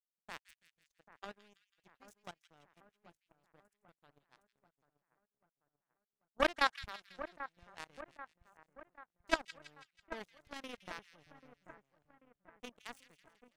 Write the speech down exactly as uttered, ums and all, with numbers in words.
What about what about what about what about don't worry, there's plenty of that. Think estrogen.